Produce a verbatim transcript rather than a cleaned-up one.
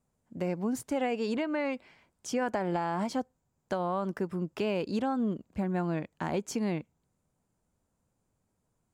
네, 몬스테라에게 이름을 지어달라 하셨던 그 분께 이런 별명을, 아, 애칭을